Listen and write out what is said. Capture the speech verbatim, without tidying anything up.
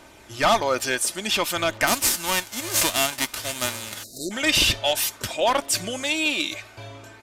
Ja Leute, jetzt bin ich auf einer ganz neuen Insel angekommen, nämlich auf Port Monet.